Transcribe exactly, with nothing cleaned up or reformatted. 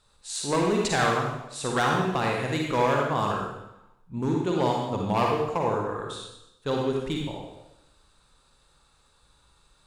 Slowly Tara, surrounded by a heavy guard of honor, moved along the marble corridors filled with people.